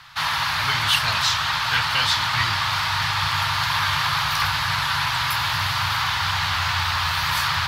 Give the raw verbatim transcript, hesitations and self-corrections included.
Look at this fence. That fence is big.